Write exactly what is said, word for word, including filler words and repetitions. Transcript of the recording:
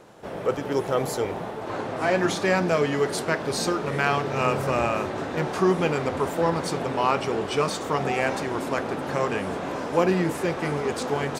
But it will come soon. I understand, though, you expect a certain amount of uh, improvement in the performance of the module just from the anti-reflective coating. What are you thinking it's going